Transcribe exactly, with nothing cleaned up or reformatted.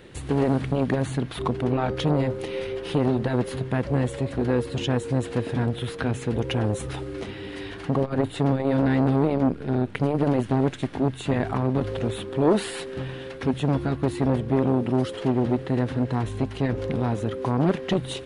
Stavljena knjiga Srpsko povlačenje hiljadu devetsto petnaeste do hiljadu devetsto šesnaeste. Francuska svedočanstva. Govorit ćemo i o najnovijim knjigama izdavačke kuće Albatros Plus. Čućemo kako je sinoć bilo u društvu ljubitelja fantastike Lazar Komarčić.